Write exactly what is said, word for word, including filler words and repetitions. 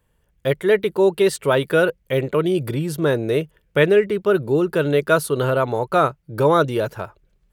Atletico के striker, Antoine Griezmann ने, penalty पर गोल करने का सुनहरा मौका, गँवा दिया था.